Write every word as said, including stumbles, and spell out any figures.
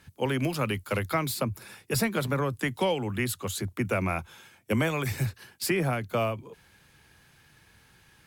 oli musadikkari kanssa. Ja sen kanssa me ruvettiin kouludiskossa sit pitämään. Ja meillä oli siihen aikaan